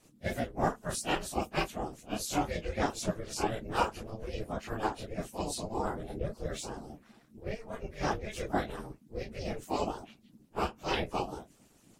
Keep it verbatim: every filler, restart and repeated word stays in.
If it worked for Stanislav Petrov, as Soviet Dugov Circuit decided not to believe what turned out to be a false alarm in a nuclear silo, we wouldn't be on YouTube right now. We'd be in Fallout. Not playing Fallout.